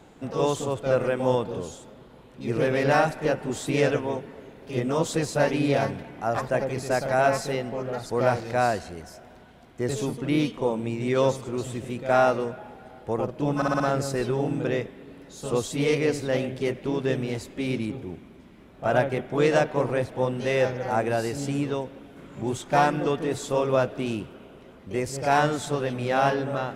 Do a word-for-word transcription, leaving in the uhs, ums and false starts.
Espantosos terremotos, y revelaste a tu siervo que no cesarían hasta que sacasen por las calles. Te suplico, mi Dios crucificado, por tu mansedumbre, sosiegues la inquietud de mi espíritu, para que pueda corresponder agradecido, buscándote solo a ti, descanso de mi alma